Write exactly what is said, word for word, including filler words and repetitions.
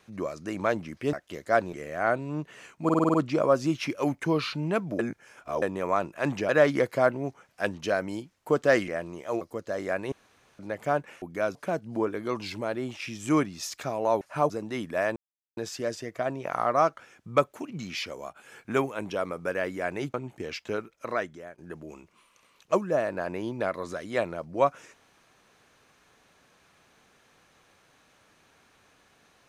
دوازدەی مانگی پێکەکانی گەیان و جیاوازیەکی ئەو تۆش نەبوو ئەو نێوان ئەنجاراییەکان و ئەنجامی کۆتاییانی ئەو کۆتاییانەی نەکان و گاز کات بۆ لەگەڵ ژمارەیەکی زۆری سکاڵا و هاوزەندەی لایەن سیاسیەکانی عێراق بە کوردیشەوە لەو ئەنجامە بەراییانەی پێشتر ڕایگەیان لەبوون. ئەو لایەنانەی ناڕەزاییان هەبووە